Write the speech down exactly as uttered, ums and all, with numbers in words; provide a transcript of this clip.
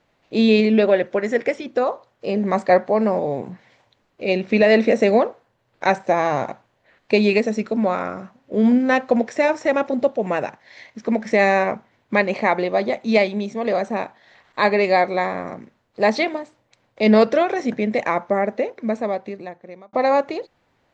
Y luego le pones el quesito, el mascarpone o el Philadelphia según, hasta que llegues así como a una, como que sea, se llama punto pomada. Es como que sea manejable, vaya, y ahí mismo le vas a agregar la, las yemas. En otro recipiente aparte vas a batir la crema para batir